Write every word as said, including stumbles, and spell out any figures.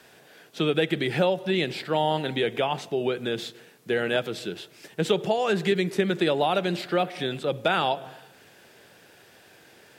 so that they could be healthy and strong and be a gospel witness there in Ephesus. And so Paul is giving Timothy a lot of instructions about